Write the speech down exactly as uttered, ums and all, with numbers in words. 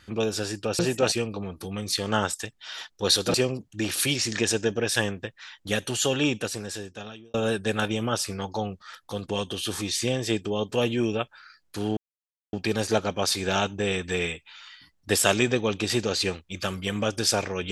ejemplo, de esa situa- esa situación, como tú mencionaste, pues otra situación difícil que se te presente, ya tú solita, sin necesitar la ayuda de, de nadie más, sino con, con tu autosuficiencia y tu autoayuda, tú tienes la capacidad de, de de salir de cualquier situación y también vas desarrollando